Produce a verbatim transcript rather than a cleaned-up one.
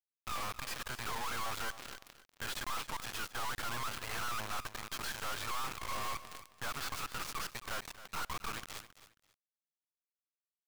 A ty si vtedy hovorila, že ešte máš pocit, že ďaleka nemáš vyhrané nad tým, čo si zažila. Ja by som sa ťa chcel spýtať, ako to vidíš?